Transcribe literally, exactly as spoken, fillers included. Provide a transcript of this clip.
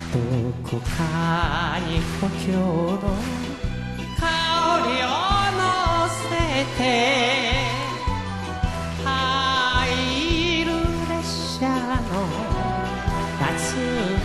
どこかに故郷の香りを乗せて入る列車の夏